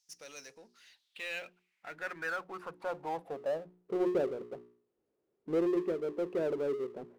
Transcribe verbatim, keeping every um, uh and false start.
पहले देखो कि अगर मेरा कोई सच्चा दोस्त होता है तो वो क्या करता, मेरे लिए क्या करता, क्या एडवाइस देता।